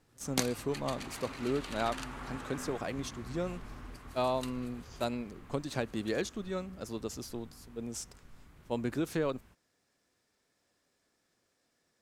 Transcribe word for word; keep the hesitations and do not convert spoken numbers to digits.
Jetzt eine neue Firma, ist doch blöd. Naja, kann, könntest du auch eigentlich studieren. Ähm, dann konnte ich halt B W L studieren, also das ist so zumindest vom Begriff her und